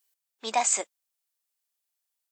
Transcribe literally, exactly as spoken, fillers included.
乱す。